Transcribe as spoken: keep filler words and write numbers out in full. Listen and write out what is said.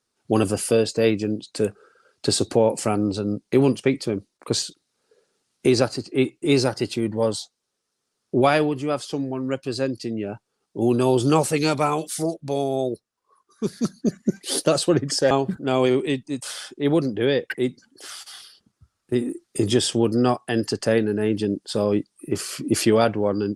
one of the first agents to to support Franz, and he wouldn't speak to him because his attitude his attitude was, why would you have someone representing you who knows nothing about football? That's what he'd say. No, no he, he, he wouldn't do it. He, he, he just would not entertain an agent. So if if you had one and